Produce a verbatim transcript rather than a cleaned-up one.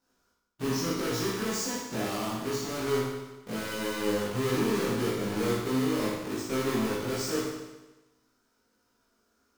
Что-то же красота. Посмотрю, говорили об этом, я понимал представление о красоте.